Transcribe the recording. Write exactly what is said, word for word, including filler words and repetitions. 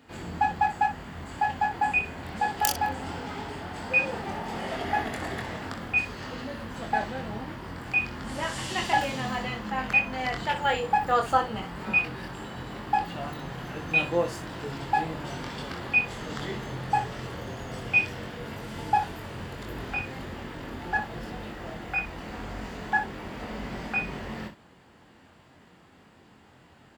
لا احنا خلينا هذا احنا شغله توصلنا. عندنا بوست